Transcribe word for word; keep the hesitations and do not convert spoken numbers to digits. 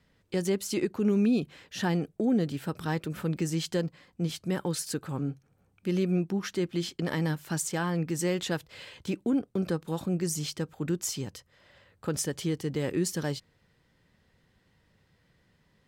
Ja, selbst die Ökonomie scheint ohne die Verbreitung von Gesichtern nicht mehr auszukommen. Wir leben buchstäblich in einer facialen Gesellschaft, die ununterbrochen Gesichter produziert, konstatierte der Österreich